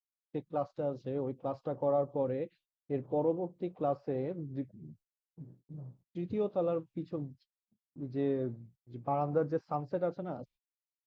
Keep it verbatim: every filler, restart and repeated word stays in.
যে ক্লাসটা আছে ওই ক্লাসটা করার পরে এর পরবর্তী ক্লাসে তৃতীয় তলার পিছন যে বারান্দার যে সানসেট আছে না,